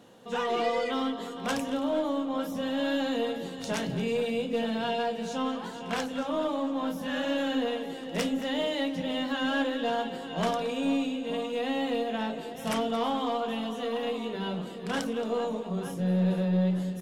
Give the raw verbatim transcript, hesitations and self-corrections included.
جانان مظلوم حسین شهید ارشان مظلوم حسین ای ذکر هر لب آیینه رب سالار زینب مظلوم حسین